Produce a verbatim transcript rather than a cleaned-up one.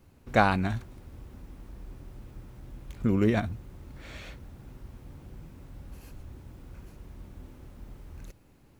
การนะรู้หรือยัง